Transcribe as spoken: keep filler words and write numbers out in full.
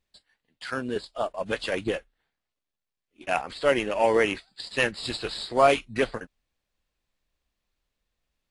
and turn this up. I'll bet you I get, yeah, I'm starting to already sense just a slight difference